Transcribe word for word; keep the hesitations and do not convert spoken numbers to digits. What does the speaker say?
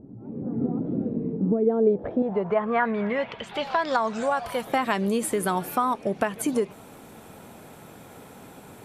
Voyant les prix de dernière minute, Stéphane Langlois préfère amener ses enfants au parti de